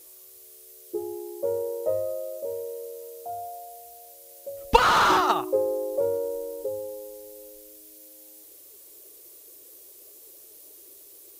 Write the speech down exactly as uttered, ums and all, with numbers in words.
爸！